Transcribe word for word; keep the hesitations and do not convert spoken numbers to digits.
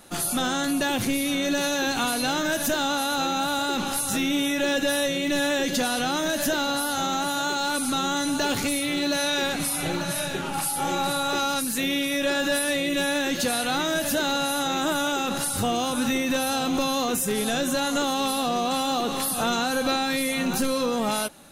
من دخیل علامتم، زیر دین کرامتم. من دخیل زیر دین کرامتم. خواب دیدم با سینه زنات اربعین تو هر